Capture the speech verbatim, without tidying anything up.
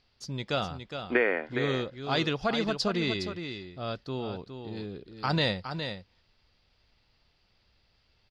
습니까? 네. 그 네. 아이들 화리 화철이 아, 또, 아, 또 예, 안에 안에